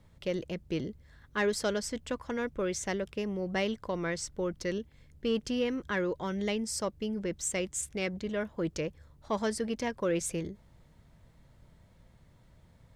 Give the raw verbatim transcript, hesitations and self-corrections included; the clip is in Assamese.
কেল এপিল আৰু চলচ্চিত্ৰখনৰ পৰিচালকে মোবাইল কমাৰ্চ প'ৰ্টেল পেটিএম আৰু অনলাইন শ্বপিং ৱেবছাইট স্নেপডীলৰ সৈতে সহযোগিতা কৰিছিল।